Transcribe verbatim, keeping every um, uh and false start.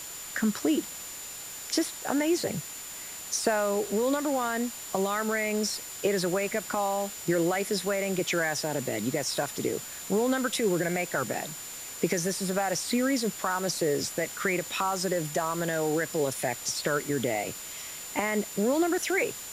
complete. Just amazing. So rule number one, alarm rings. It is a wake-up call. Your life is waiting. Get your ass out of bed. You got stuff to do. Rule number two, we're going to make our bed, because this is about a series of promises that create a positive domino ripple effect to start your day. And rule number three,